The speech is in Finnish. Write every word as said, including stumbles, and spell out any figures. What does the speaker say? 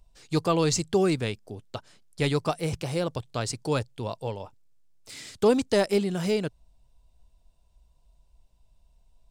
joka loisi toiveikkuutta ja joka ehkä helpottaisi koettua oloa. Toimittaja Elina Heino